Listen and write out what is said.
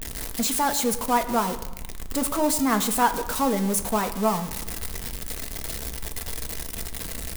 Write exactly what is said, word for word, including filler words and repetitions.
and she felt she was quite right, but of course now she felt that Colin was quite wrong.